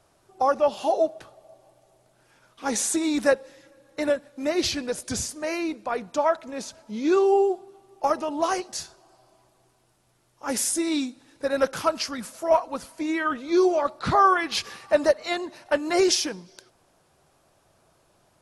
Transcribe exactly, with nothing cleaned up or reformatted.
are the hope. I see that in a nation that's dismayed by darkness, you are the light. I see that in a country fraught with fear, you are courage, and that in a nation